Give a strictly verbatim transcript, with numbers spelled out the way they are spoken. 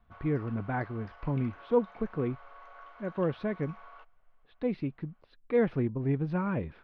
appeared on the back of his pony so quickly that for a second Stacy could scarcely believe his eyes.